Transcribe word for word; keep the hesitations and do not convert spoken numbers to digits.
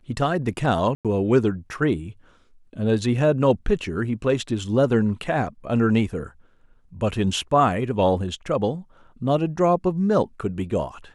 He tied the cow to a withered tree, and as he had no pitcher, he placed his leathern cap underneath her. But in spite of all his trouble, not a drop of milk could be got.